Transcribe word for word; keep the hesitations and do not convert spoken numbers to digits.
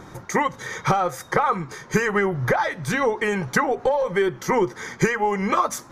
truth has come. He will guide you into all the truth. He will not